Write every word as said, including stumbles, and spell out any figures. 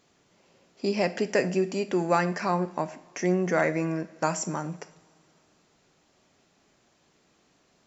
he had pleaded guilty to one count of drink driving last month